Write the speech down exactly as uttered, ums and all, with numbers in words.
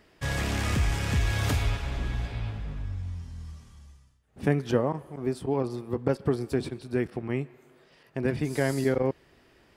Thanks, Joe. This was the best presentation today for me, and I think I'm your